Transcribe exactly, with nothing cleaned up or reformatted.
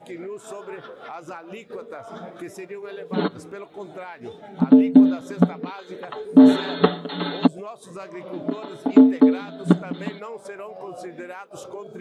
News sobre as alíquotas que seriam elevadas. Pelo contrário, a alíquota da cesta básica zero. Os nossos agricultores integrados também não serão considerados contribuintes.